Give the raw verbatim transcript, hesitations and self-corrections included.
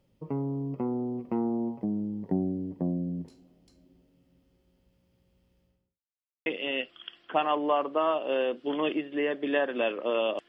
Kanallarda bunu izleyebilirler.